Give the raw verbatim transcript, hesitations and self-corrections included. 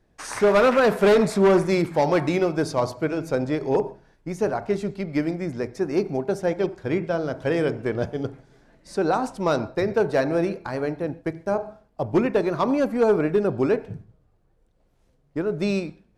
So one of my friends who was the former dean of this hospital, Sanjay Oak, he said, Rakesh, you keep giving these lectures, ek motorcycle kharid dalna, khade rakh dena, you know. So last month, tenth of January, I went and picked up a Bullet again. How many of you have ridden a Bullet? You know, the